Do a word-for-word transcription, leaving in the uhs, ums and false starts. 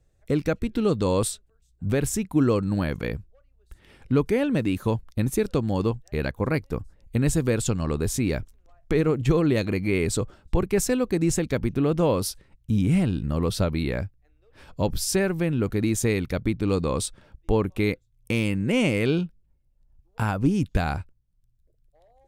el capítulo dos, versículo nueve. Lo que él me dijo, en cierto modo, era correcto. En ese verso no lo decía, pero yo le agregué eso porque sé lo que dice el capítulo dos y él no lo sabía. Observen lo que dice el capítulo dos, porque en él habita